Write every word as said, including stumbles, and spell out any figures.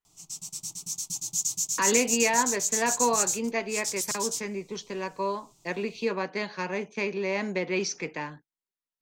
Alegia, bestelako agintariak ezagutzen dituztelako erlijio baten jarraitzaileen bereizketa.